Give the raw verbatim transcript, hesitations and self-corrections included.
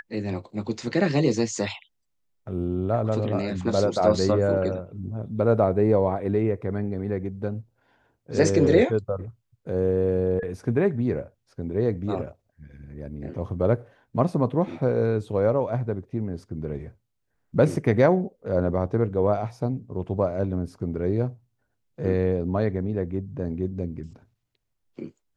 ايه ده، انا أنا كنت فاكرها غاليه زي الساحل. لا كنت لا لا فاكر ان لا، هي في نفس البلد مستوى الصرف عادية. وكده. بلد عادية وعائلية كمان، جميلة جدا. زي آه، اسكندريه. تقدر. آه، اسكندرية كبيرة، اسكندرية كبيرة. اه. آه، يعني انت واخد بالك. مرسى مطروح آه، صغيرة واهدى بكتير من اسكندرية. بس مم. كجو انا بعتبر جواها احسن، رطوبة اقل من اسكندرية. مم. آه، المية جميلة جدا جدا جدا.